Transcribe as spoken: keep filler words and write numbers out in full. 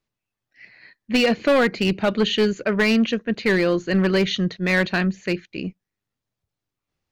The Authority publishes a range of materials in relation to maritime safety.